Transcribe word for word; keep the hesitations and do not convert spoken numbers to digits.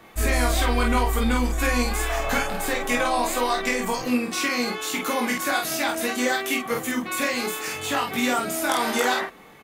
Town showing off for new things. Couldn't take it all, so I gave her un chain. She called me top shotter, yeah, I keep a few tings. Champion sound, yeah.